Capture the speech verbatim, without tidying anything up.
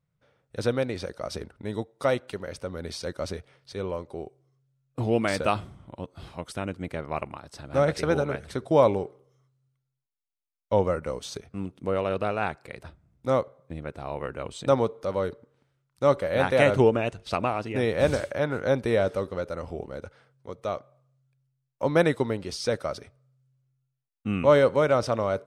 Ja se meni sekaisin, niin kuin kaikki meistä menisi sekaisin silloin, kun... Huumeita, se... onko tämä nyt mikä varmaa, että sä No eikö se vetänyt, eikö se kuollut overdoseen? No, voi olla jotain lääkkeitä, no, mihin vetää overdoseen. No mutta voi... No okei, okay, en tiedä. Lääkkeet, huumeet, sama asia. Niin, en, en, en tiedä, että onko vetänyt huumeita, mutta on meni kumminkin sekaisin. Mm. Voi, voidaan sanoa, että